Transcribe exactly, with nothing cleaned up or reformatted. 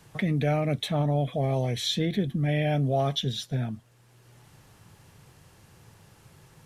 walking down a tunnel while a seated man watches them.